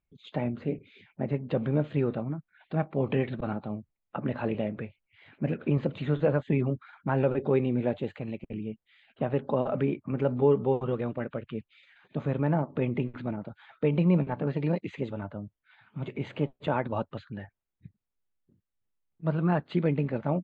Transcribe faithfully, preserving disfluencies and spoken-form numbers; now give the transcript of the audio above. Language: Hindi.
कुछ टाइम से मैं देख जब भी मैं फ्री होता हूँ ना, तो मैं पोर्ट्रेट्स बनाता हूँ अपने खाली टाइम पे। मतलब इन सब चीजों से अगर फ्री हूँ, मान लो अभी कोई नहीं मिला चेस खेलने के लिए, या फिर को- अभी मतलब बोर बोर हो गया हूँ पढ़ पढ़ के, तो फिर मैं ना पेंटिंग्स बनाता हूँ। पेंटिंग नहीं बनाता बेसिकली, मैं स्केच बनाता हूँ। मुझे स्केच आर्ट बहुत पसंद है। मतलब मैं अच्छी पेंटिंग करता हूँ,